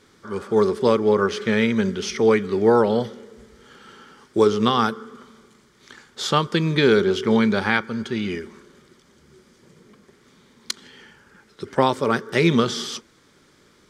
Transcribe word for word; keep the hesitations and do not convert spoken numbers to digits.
before the floodwaters came and destroyed the world was not, something good is going to happen to you. The prophet Amos